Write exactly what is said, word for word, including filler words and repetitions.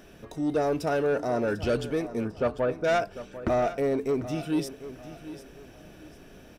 cooldown timer on our judgment and stuff like that, uh, and, and decrease